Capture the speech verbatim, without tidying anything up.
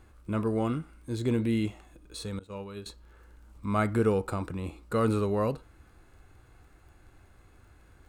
Number one is going to be, same as always, my good old company, Gardens of the World.